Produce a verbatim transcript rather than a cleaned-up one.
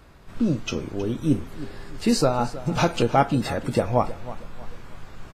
闭嘴为印。其实啊，把嘴巴闭起来不讲话，